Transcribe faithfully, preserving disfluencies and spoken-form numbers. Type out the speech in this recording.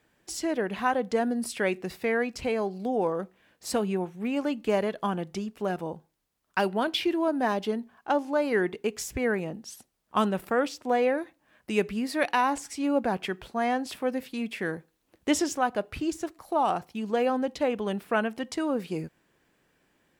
considered how to demonstrate the fairy tale lore so you'll really get it on a deep level. I want you to imagine a layered experience. On the first layer, the abuser asks you about your plans for the future. This is like a piece of cloth you lay on the table in front of the two of you.